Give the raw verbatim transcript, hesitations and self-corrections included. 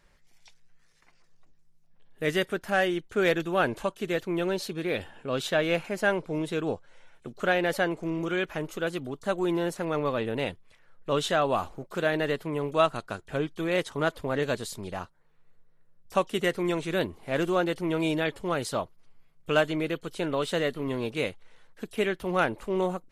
레제프 타이프 에르도안 터키 대통령은 십일일 러시아의 해상 봉쇄로 우크라이나산 곡물을 반출하지 못하고 있는 상황과 관련해 러시아와 우크라이나 대통령과 각각 별도의 전화통화를 가졌습니다. 터키 대통령실은 에르도안 대통령이 이날 통화에서 블라디미르 푸틴 러시아 대통령에게 흑해를 통한 통로 확보